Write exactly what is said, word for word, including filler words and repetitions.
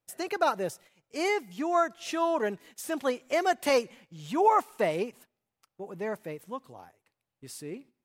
Think about this. If your children simply imitate your faith, what would their faith look like? You see?